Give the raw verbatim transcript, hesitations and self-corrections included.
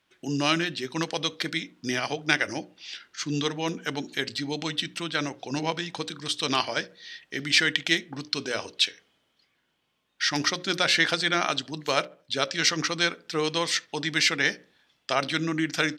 উন্নয়নের যে কোনো পদক্ষেপই নেওয়া হোক না কেন সুন্দরবন এবং এর জীববৈচিত্র্য যেন কোনোভাবেই ক্ষতিগ্রস্ত না হয় এ বিষয়টিকে গুরুত্ব দেওয়া হচ্ছে। সংসদ নেতা শেখ হাসিনা আজ বুধবার জাতীয় সংসদের ত্রয়োদশ অধিবেশনে তার জন্য নির্ধারিত